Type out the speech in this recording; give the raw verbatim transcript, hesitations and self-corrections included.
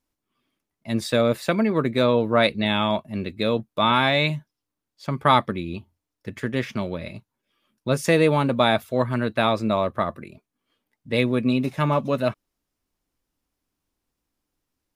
And so if somebody were to go right now and to go buy some property the traditional way, let's say they wanted to buy a four hundred thousand dollars property, they would need to come up with a